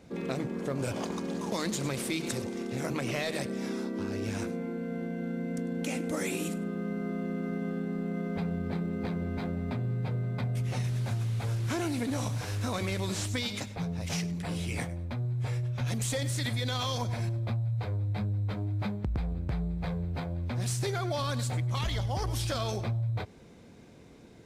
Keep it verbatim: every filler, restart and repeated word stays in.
Um, from the horns of my feet and on my head, I, I, uh, can't breathe. I don't even know how I'm able to speak. I shouldn't be here. I'm sensitive, you know. Last thing I want is to be part of your horrible show.